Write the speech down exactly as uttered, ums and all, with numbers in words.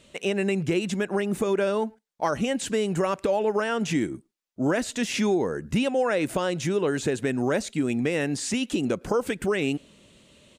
in an engagement ring photo are hints being dropped all around you. Rest assured, D'Amore Fine Jewelers has been rescuing men seeking the perfect ring